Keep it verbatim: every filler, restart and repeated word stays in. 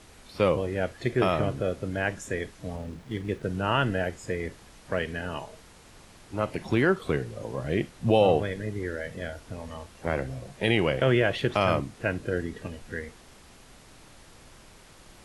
So, well, yeah, particularly um, if you want the, the MagSafe one. You can get the non-MagSafe right now. Not the clear clear, though, right? Well, oh, wait, maybe you're right. Yeah, I don't know. I don't know. Anyway. Oh, yeah, ships um, ten thirty twenty-three.